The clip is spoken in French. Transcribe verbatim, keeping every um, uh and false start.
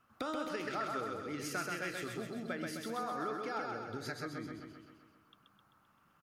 Peintre et graveur, il s'intéresse beaucoup à l'histoire locale de sa commune.